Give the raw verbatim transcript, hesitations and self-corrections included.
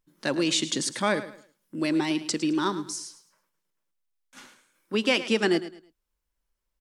that we should just cope. We're made to be mums. We get given a